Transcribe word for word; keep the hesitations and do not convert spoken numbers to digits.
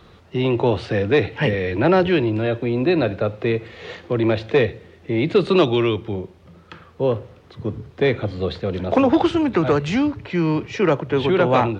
委員構成で、はいえー、ななじゅうにんの役員で成り立っておりまして、いつつのグループを作って活動しております。この福住ということはじゅうきゅう集落ということは